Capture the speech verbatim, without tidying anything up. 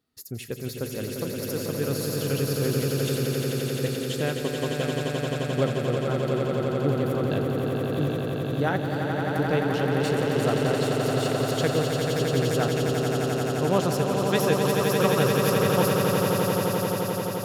z tym świetnym specjalistą, chcę sobie rozszerzyć swoje doświadczenie techniczne pod kątem web developmentu, głównie frontend. I jak tutaj możemy się za to zabrać, od czego trzeba zacząć? Bo można sobie wejść sobie w stronę,